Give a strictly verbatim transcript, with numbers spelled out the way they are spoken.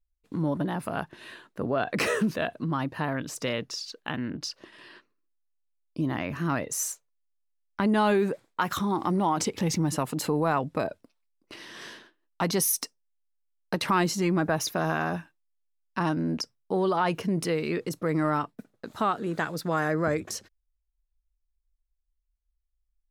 more than ever the work that my parents did, and, you know, how it's, I know I can't, I'm not articulating myself at all well, but I just, I try to do my best for her, and all I can do is bring her up. Partly that was why I wrote